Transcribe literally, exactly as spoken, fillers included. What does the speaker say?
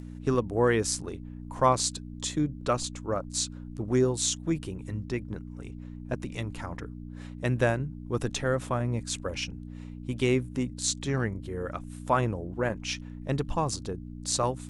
He laboriously crossed two dust ruts, the wheels squeaking indignantly at the encounter, and then, with a terrifying expression, he gave the steering gear a final wrench and deposited self